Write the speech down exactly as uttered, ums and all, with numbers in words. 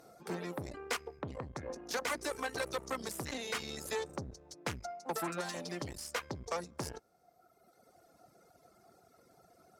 really weak. Just protect my legal premises, yeah. Of all our enemies, ice.